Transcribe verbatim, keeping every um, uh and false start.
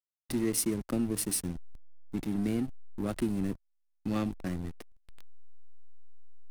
interracial conversation will remain working in a warm climate.